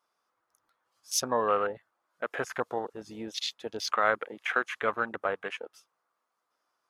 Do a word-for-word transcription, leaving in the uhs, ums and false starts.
Similarly, "episcopal" is used to describe a church governed by bishops.